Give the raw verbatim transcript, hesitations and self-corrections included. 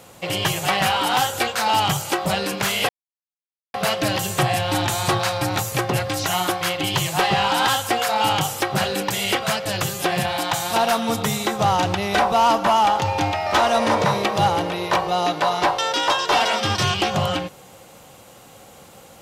हयात का पल में बदल गया, नक्शा मेरी हयात का पल में बदल गया। करम दीवाने बाबा, करम दीवाने बाबा,